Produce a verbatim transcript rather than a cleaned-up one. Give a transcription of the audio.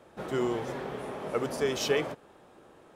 to, I would say, shape